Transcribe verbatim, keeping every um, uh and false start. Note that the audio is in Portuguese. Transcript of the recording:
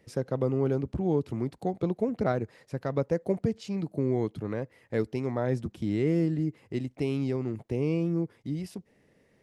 Você acaba não olhando para o outro, muito co- pelo contrário, você acaba até competindo com o outro, né? É, eu tenho mais do que ele, ele tem e eu não tenho, e isso